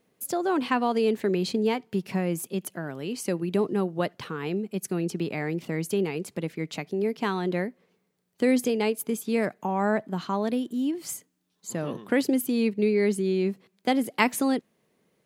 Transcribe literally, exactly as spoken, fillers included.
Still don't have all the information yet because it's early, so we don't know what time it's going to be airing Thursday nights. But if you're checking your calendar, Thursday nights this year are the holiday eves. So mm-hmm. Christmas Eve, New Year's Eve. That is excellent.